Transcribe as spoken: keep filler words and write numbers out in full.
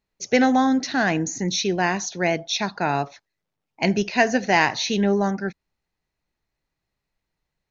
It's been a long time since she last read Chekhov, and because of that she no longer